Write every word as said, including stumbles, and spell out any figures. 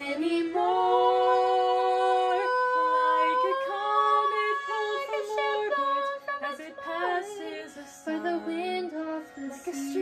anymore. Like a comet pulled from orbit as it passes a sun. Or the wind off the sea.